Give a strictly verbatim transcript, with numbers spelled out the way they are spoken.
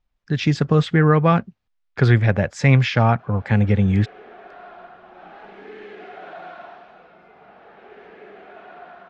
that she's supposed to be a robot? Because we've had that same shot where we're kind of getting used.